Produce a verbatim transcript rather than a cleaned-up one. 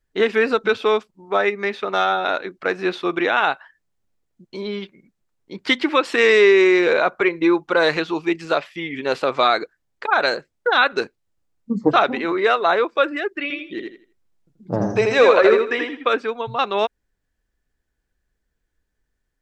E às vezes a pessoa vai mencionar para dizer sobre, ah, e o que que você aprendeu para resolver desafios nessa vaga? Cara, nada, sabe? Eu ia lá e eu fazia drink, É. entendeu? Aí eu tenho que fazer uma manobra